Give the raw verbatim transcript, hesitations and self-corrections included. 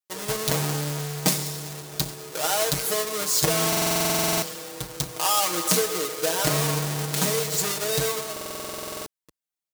Right from the sky, I would take it down, cage it in.